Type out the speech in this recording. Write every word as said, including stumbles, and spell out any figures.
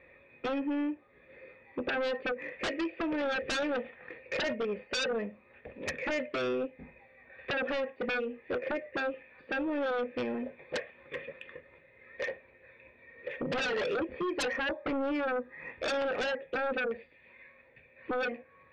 Mm-hmm. I thought that too. Could be somewhere where famous. Could be, certainly. It could be. Don't have to be. It could be somewhere where family. Yeah, the E Ts are helping you and Archangels. Yeah.